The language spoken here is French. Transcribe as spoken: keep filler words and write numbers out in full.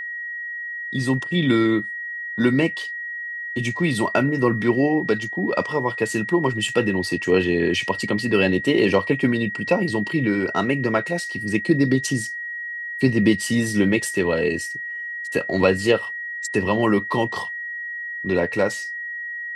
Ils ont pris le, le mec et du coup, ils ont amené dans le bureau. Bah, du coup, après avoir cassé le plomb, moi, je me suis pas dénoncé, tu vois. J'ai- Je suis parti comme si de rien n'était. Et genre, quelques minutes plus tard, ils ont pris le, un mec de ma classe qui faisait que des bêtises. Que des bêtises. Le mec, c'était vrai. C'était, c'était- on va dire, c'était vraiment le cancre de la classe.